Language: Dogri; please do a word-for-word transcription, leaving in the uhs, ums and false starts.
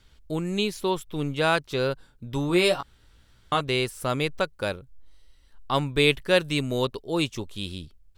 उन्नी सौ सतुंजा च दुए दे समें तक्कर अम्बेडकर दी मौत होई चुकी ही।